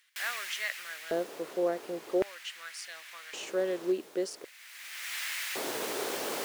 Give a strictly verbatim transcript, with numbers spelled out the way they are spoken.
Hours yet, my love, before I can gorge myself on a shredded wheat biscuit.